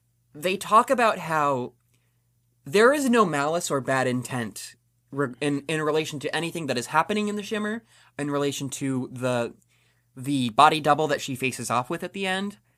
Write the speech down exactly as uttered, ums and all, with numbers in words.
they talk about how there is no malice or bad intent in in relation to anything that is happening in the Shimmer, in relation to the the body double that she faces off with at the end.